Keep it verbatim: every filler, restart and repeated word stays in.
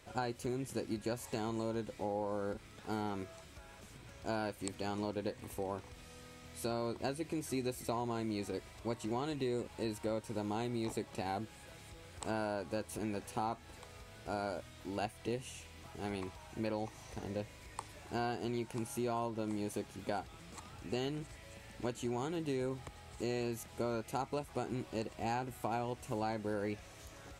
iTunes that you just downloaded, or um, uh, if you've downloaded it before. So as you can see, this is all my music. What you want to do is go to the My Music tab uh, that's in the top uh, leftish, I mean middle kinda, uh, and you can see all the music you got. Then what you want to do is go to the top left button and add file to library,